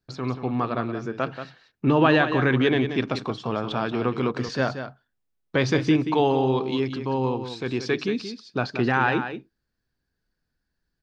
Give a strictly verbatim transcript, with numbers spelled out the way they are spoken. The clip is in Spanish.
ser unos juegos más grandes de tal, no vaya a correr bien en ciertas consolas. O sea, yo creo que lo que sea P S cinco y Xbox Series X, las que ya hay,